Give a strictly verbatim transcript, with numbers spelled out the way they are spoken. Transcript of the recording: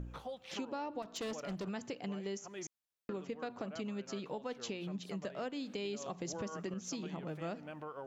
Cuba watchers and domestic analysts will favor continuity over change in the early days of his presidency, however.